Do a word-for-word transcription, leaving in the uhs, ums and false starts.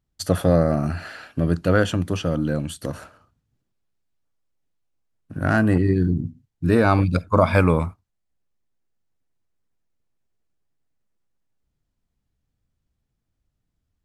مصطفى، ما بتتابعش متوشة ولا ايه يا مصطفى؟ يعني ايه؟ ليه يا عم؟ ده الكورة حلوة.